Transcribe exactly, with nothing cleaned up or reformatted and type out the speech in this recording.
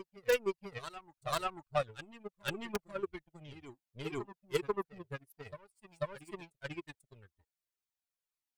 చాలా చాలా ముఖాలు అన్ని అన్ని ముఖాలు పెట్టుకుని మీరు మీరు ఏకముఖిని ధరిస్తే సమస్యని సమస్యని అడిగి తెచ్చుకున్నట్టు.